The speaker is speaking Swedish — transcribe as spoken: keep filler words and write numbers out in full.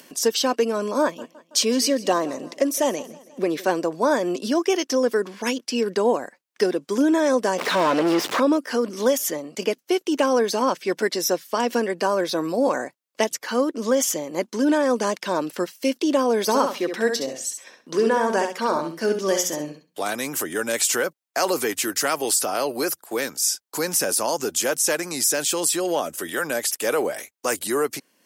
of shopping online. Choose your diamond and setting. When you find the one, you'll get it delivered right to your door. Go to Blue Nile dot com and use promo code LISTEN to get fifty dollars off your purchase of five hundred dollars or more. That's code LISTEN at Blue Nile dot com for fifty dollars off your purchase. Blue Nile dot com, code LISTEN. Planning for your next trip? Elevate your travel style with Quince. Quince has all the jet-setting essentials you'll want for your next getaway, like European...